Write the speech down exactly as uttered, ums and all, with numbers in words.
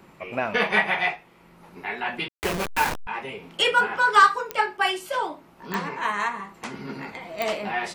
enam. Nalapit ka ba, pare? Ibang pagakong tagpaiso. Ah, ah.